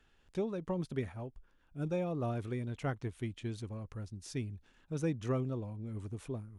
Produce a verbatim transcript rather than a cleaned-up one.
Still, they promise to be a help, and they are lively and attractive features of our present scene as they drone along over the flow.